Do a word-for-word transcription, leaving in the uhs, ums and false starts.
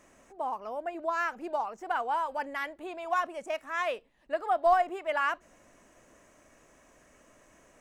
บอกแล้วว่าไม่ว่างพี่บอกใช่ป่ะว่าวันนั้นพี่ไม่ว่างพี่จะเช็คให้แล้วก็มาโบยพี่ไปรับ